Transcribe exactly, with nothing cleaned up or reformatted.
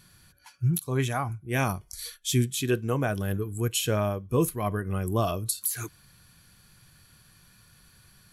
Mm-hmm. Chloe Zhao. Yeah. She she did Nomadland, which uh, both Robert and I loved. So